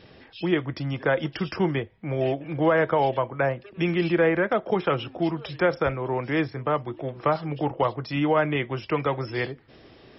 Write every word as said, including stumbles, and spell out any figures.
uye kuti nyika itutume munguva yakaoma kudai. Dingindira iri rakakosha zvikuru titarisa nhoroondo yeZimbabwe kubva mukurwa kuti iwane kuzvitonga kuzere.